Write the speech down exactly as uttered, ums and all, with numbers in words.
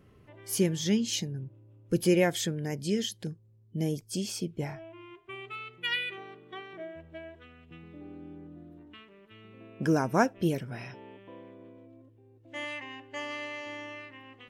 всем женщинам, потерявшим надежду найти себя. Глава первая.